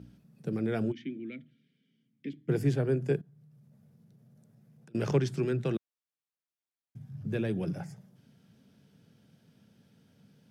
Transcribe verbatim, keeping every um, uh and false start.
de manera muy singular, es precisamente el mejor instrumento de la igualdad.